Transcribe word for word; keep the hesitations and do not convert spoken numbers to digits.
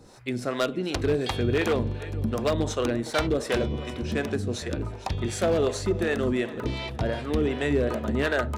En San Martín y tres de febrero nos vamos organizando hacia la Constituyente Social. El sábado siete de noviembre a las nueve y media de la mañana